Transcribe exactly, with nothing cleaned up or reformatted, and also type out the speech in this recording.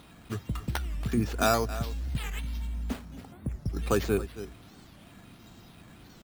Peace out. Replace it.